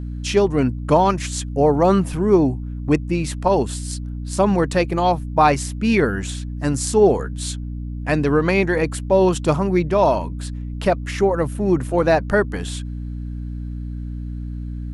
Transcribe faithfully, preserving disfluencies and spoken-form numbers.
children gone or run through with these posts. Some were taken off by spears and swords, and the remainder exposed to hungry dogs, kept short of food for that purpose.